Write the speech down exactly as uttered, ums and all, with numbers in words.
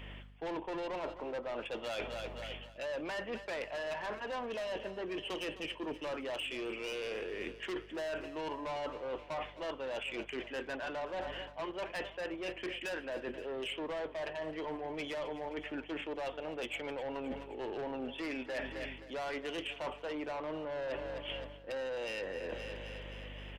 folklorun hakkında danışacağıq. E, Məcid bəy, e, Həmədan vilayətində bir çox etnik qruplar yaşayır. E, Kürtlər, Lorlar, e, Farslar da yaşayır Türklərdən əlavə. Ancaq əksəriyyət Türklərlədir. E, Şurayı Fərhəngi Ümumi ya Ümumi Kültür Şurasının da iki min onuncu ildə yaydığı kitabda İranın e, e,